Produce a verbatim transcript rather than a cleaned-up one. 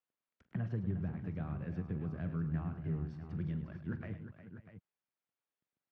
and has to give back to God as if it was ever not his to begin with, right?